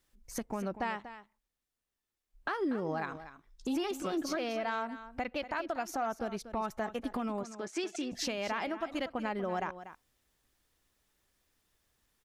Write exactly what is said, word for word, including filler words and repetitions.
secondo, secondo te? te? Allora, allora sii sincera, perché tanto la so la tua risposta, perché ti conosco. Sii sincera e non partire con allora.